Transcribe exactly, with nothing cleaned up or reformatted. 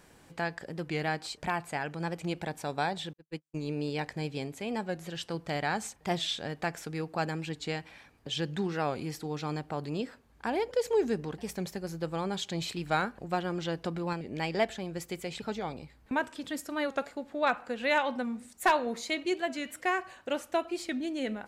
tak dobierać pracę albo nawet nie pracować, żeby być z nimi jak najwięcej. Nawet zresztą teraz też tak sobie układam życie, że dużo jest ułożone pod nich. Ale to jest mój wybór. Jestem z tego zadowolona, szczęśliwa. Uważam, że to była najlepsza inwestycja, jeśli chodzi o nich. Matki często mają taką pułapkę, że ja oddam całą siebie dla dziecka, roztopi się, mnie nie ma.